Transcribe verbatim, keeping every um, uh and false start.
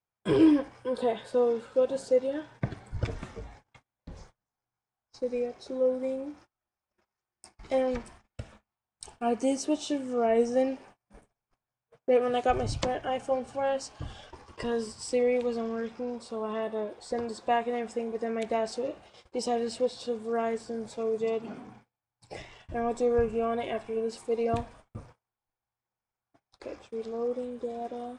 Okay, so go to Cydia. Cydia's loading. And I did switch to Verizon right when I got my Sprint iPhone four S because Siri wasn't working, so I had to send this back and everything, but then my dad decided to switch to Verizon, so we did. And I'll do a review on it after this video. Okay, it's reloading data.